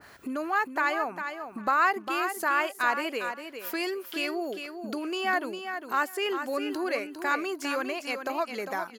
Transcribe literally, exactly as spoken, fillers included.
ᱱᱚᱣᱟ ᱛᱟᱭᱚᱢ ᱵᱟᱨ ᱜᱮ ᱥᱟᱭ ᱟᱨᱮ ᱨᱮ ᱯᱷᱤᱞᱢ ᱠᱮᱣᱩ ᱫᱩᱱᱤᱭᱟᱨᱩ ᱟᱥᱤᱞ ᱵᱚᱱᱫᱷᱩ ᱨᱮ ᱠᱟᱹᱢᱤ ᱡᱤᱭᱚᱱᱮ ᱮᱛᱚᱦᱚᱵ ᱞᱮᱫᱟ ᱾